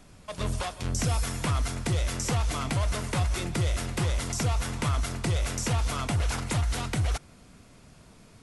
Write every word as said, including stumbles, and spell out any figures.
Suck my dick, suck my motherfucking dick, dick, suck my dick, suck my